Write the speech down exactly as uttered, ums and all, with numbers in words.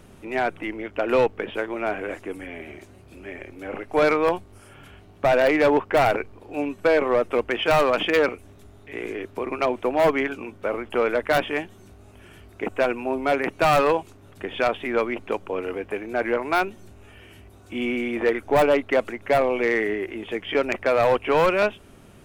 Iñati, Mirta López, algunas de las que me, me, me recuerdo, para ir a buscar un perro atropellado ayer eh, por un automóvil, un perrito de la calle, que está en muy mal estado, que ya ha sido visto por el veterinario Hernán, y del cual hay que aplicarle inyecciones cada ocho horas,